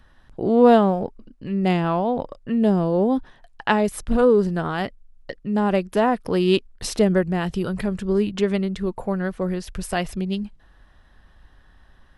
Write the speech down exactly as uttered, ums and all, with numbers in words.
Well, now, no, I suppose not. Not exactly, stammered Matthew, uncomfortably driven into a corner for his precise meaning.